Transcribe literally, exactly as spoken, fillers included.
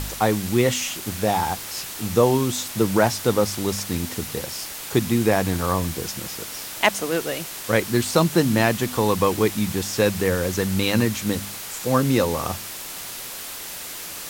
I wish that those, the rest of us listening to this, could do that in our own businesses. Absolutely. Right? There's something magical about what you just said there as a management formula